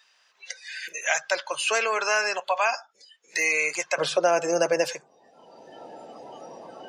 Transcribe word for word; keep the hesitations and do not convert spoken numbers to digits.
Hasta el consuelo, ¿verdad?, de los papás, de que esta persona va a tener una pena efectiva.